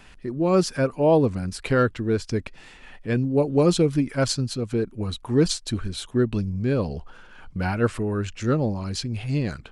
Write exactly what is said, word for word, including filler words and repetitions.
It was, at all events, characteristic, and what was of the essence of it was grist to his scribbling mill, matter for his journalizing hand.